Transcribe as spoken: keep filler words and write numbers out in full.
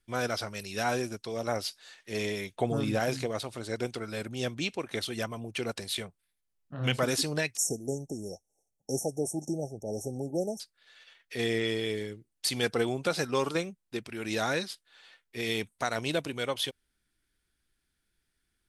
de las amenidades, de todas las eh, comodidades que Ujú. vas a ofrecer dentro del Airbnb, porque eso llama mucho la atención. Me Ujú. parece una excelente idea. Esas dos últimas me parecen muy buenas. Eh, si me preguntas el orden de prioridades, eh, para mí la primera opción